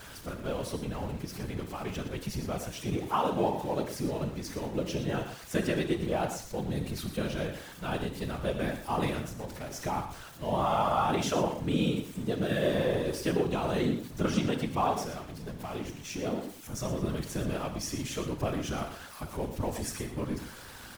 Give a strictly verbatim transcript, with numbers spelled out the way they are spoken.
pre dve osoby na olympijské hry do Paríža dvetisícdvadsaťštyri alebo kolekciu olympijského oblečenia. Chcete vedieť viac, podmienky súťaže nájdete na webe allianz bodka es ká. No a Ríšo, my ideme s tebou ďalej, držíme ti palce, aby ti ten Paríž vyšiel. A samozrejme chceme, aby si išiel do Paríža ako profi skateboardist.